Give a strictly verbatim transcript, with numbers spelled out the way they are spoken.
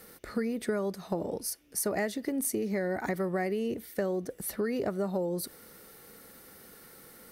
pre-drilled holes. So as you can see here, I've already filled three of the holes